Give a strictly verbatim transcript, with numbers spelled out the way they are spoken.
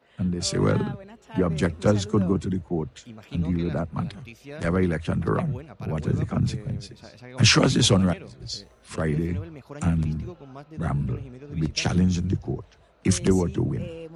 And they say, well, the objectors could go to the court and deal with that matter. They have an election to run. What are the consequences? As sure as the sun rises, Friday and Bramble will be challenging the court if they were to win.